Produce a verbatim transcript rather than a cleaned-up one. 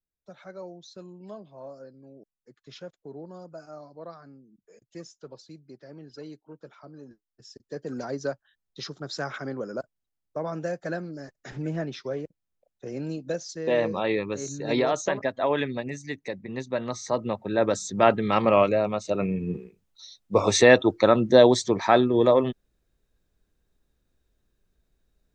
اكتر حاجه وصلنا لها انه اكتشاف كورونا بقى عباره عن تيست بسيط بيتعمل زي كروت الحمل للستات اللي عايزه تشوف نفسها حامل ولا لا. طبعا ده كلام مهني شويه، فاهمني؟ بس فاهم، ايوه، بس اللي هي اصلا بيوصلك. كانت اول ما نزلت كانت بالنسبه للناس صدمه كلها، بس بعد ما عملوا عليها مثلا بحوثات والكلام ده وصلوا الحل ولقوا